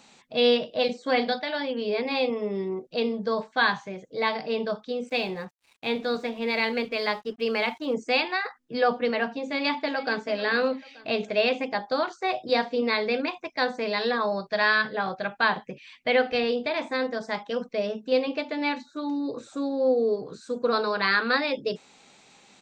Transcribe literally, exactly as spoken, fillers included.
Eh, el sueldo te lo dividen en, en dos fases, la- en dos quincenas. Entonces, generalmente en la qui- primera quincena, los primeros quince días te lo cancelan el trece, catorce y a final de mes te cancelan la otra, la otra parte. Pero qué interesante, o sea, que ustedes tienen que tener su, su, su cronograma de, de